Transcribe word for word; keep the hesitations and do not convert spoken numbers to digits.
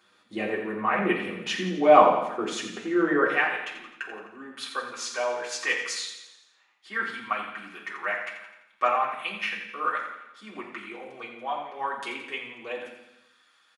Yet it reminded him too well of her superior attitude toward groups from the Stellar Styx. Here he might be the director, but on ancient Earth he would be only one more gaping lead